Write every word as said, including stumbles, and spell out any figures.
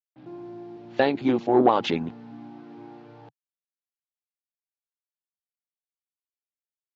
Thank you for watching.